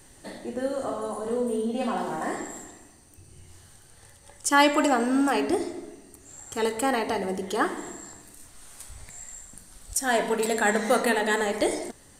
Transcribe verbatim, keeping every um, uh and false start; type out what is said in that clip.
ഇത് ഒരു മീഡിയം അളവാണ്. ചായപ്പൊടി നന്നായിട്ട് തിളയ്ക്കാനായിട്ട് അനുവദിക്കുക. ചായപ്പൊടിയിലെ കടുപ്പൊക്കെ ഇളകാനായിട്ട്